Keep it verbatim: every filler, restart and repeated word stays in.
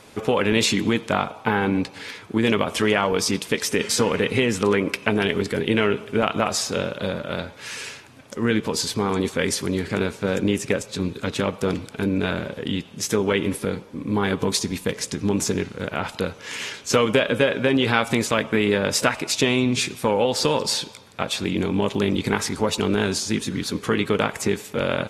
Reported an issue with that, and within about three hours he'd fixed it, sorted it. Here's the link, and then it was going. You know, that that's uh, uh, really puts a smile on your face when you kind of uh, need to get a job done, and uh, you're still waiting for minor bugs to be fixed months in it after. So th th then you have things like the uh, Stack Exchange for all sorts. Actually, you know, modelling. You can ask a question on there. There seems to be some pretty good active uh,